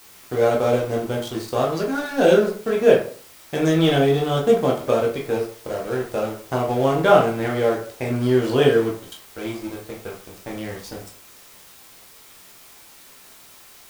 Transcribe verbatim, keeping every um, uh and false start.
forgot about it, and then eventually saw it and was like, oh yeah, it was pretty good. And then, you know, you didn't really think much about it because, whatever, you thought it was kind of a one and done. And there we are ten years later, which is crazy to think that it's been ten years since